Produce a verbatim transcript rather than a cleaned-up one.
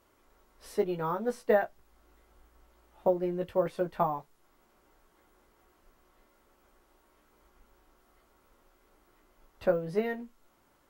sitting on the step, holding the torso tall. Toes in,